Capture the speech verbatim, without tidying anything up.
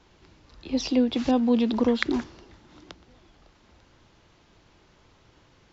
если у тебя будет грустно